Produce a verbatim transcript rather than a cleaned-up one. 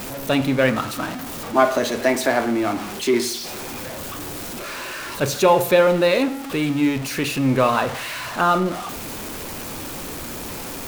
Thank you very much, mate. My pleasure. Thanks for having me on. Cheers. That's Joel Ferran there, the nutrition guy. Um,